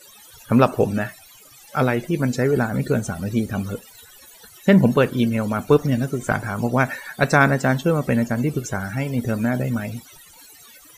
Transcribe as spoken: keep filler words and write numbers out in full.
สำหรับผมนะอะไรที่มันใช้เวลาไม่เกินสามนาทีทำเถอะเช่นผมเปิดอีเมลมาปุ๊บเนี่ยนักศึกษาถามบอกว่าอาจารย์อาจารย์ช่วยมาเป็นอาจารย์ที่ปรึกษาให้ในเทอมหน้าได้ไหม